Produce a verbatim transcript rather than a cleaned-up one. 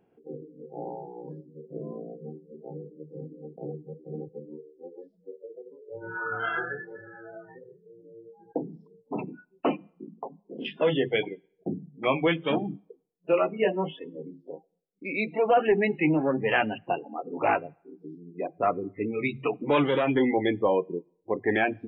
Oye, Pedro, ¿no han vuelto aún? Todavía no, señorito. Y, y probablemente no volverán hasta la madrugada. Ya sabe el señorito. Volverán de un momento a otro, porque me han